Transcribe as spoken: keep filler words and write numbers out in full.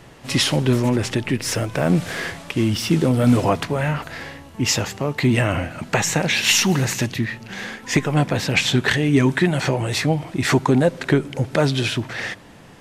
Ils sont devant la statue de Sainte-Anne, qui est ici dans un oratoire. Ils ne savent pas qu'il y a un, un passage sous la statue. C'est comme un passage secret, il n'y a aucune information. Il faut connaître qu'on passe dessous.